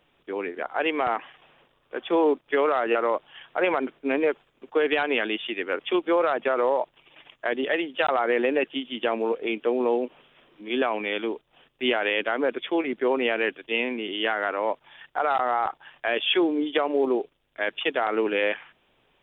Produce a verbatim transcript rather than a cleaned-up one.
ပြောတယ်ဗျအဲ့ဒီမှာတချို့ပြောတာကြတော့အဲ့ဒီမှာနည်းနည်းကွဲပြားနေရလေးရှိတယ်ဗျတချို့ပြောတာကြတော့အဲ့ဒီအဲ့ဒီကြလာတဲ့လက်နဲ့ကြီးကြီးကြောင်မလို့အိမ်သုံးလုံးမီးလောင်တယ်လို့သိရတယ်ဒါပေမဲ့တချို့တွေပြောနေရတဲ့သတင်းတွေအရကတော့အဲ့ဒါကအဲရှုံမီးကြောင်မို့လို့အဲဖြစ်တာလို့လည်း